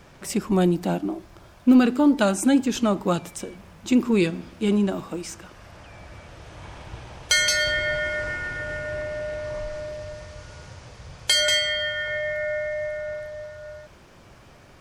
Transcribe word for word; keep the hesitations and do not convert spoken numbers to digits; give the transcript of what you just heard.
Akcję humanitarną. Numer konta znajdziesz na okładce. Dziękuję. Janina Ochojska.